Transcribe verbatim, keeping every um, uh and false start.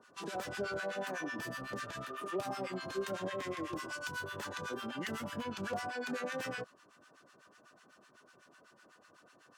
Doctor N, flying through the haze, but you could blind it.